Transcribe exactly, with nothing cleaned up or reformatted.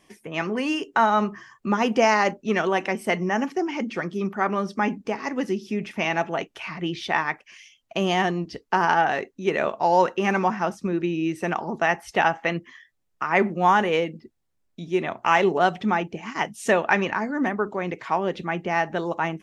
family. Um, my dad, you know, like I said, none of them had drinking problems. My dad was a huge fan of like Caddyshack and, uh, you know, all Animal House movies and all that stuff. And I wanted, you know, I loved my dad. So, I mean, I remember going to college, my dad, the line